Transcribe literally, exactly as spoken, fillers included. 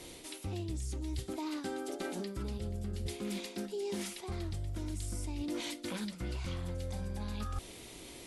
face without a name. You felt the same, and we had the night.